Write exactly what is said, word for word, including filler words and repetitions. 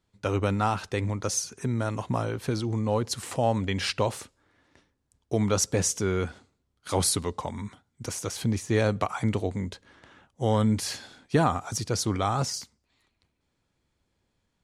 darüber nachdenken und das immer nochmal versuchen neu zu formen, den Stoff, um das Beste rauszubekommen. Das, das finde ich sehr beeindruckend. Und ja, als ich das so las,